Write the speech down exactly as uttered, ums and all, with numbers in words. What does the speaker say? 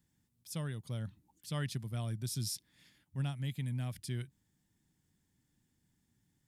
Sorry, Eau Claire. Sorry, Chippewa Valley. This is, we're not making enough to